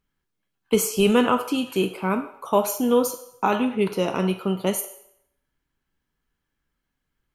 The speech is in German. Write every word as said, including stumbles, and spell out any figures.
Bis jemand auf die Idee kam, kostenlos Aluhüte an die Kongress